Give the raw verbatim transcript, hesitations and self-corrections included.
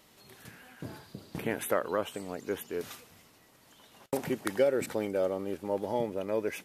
Can't start rusting like this did. Don't keep your gutters cleaned out on these mobile homes. I know they're